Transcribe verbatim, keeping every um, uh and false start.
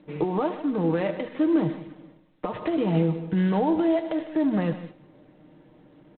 У вас новое СМС. Повторяю, новое СМС.